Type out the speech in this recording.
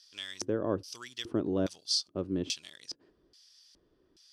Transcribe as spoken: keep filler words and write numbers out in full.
missionaries. There are three different levels of missionaries.